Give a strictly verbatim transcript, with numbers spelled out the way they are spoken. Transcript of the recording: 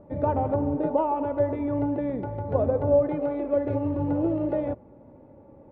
கடலுண்டு வானவெளியுண்டு பல கோடி உயிர்கள்